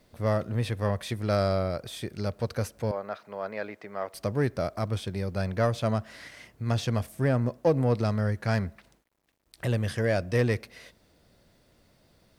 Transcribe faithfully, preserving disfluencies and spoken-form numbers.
כבר, למי שכבר מקשיב לפודקאסט פה, אנחנו, אני עליתי מארצות הברית, אבא שלי עדיין גר שם, מה שמפריע מאוד מאוד לאמריקאים, אלה מחירי הדלק,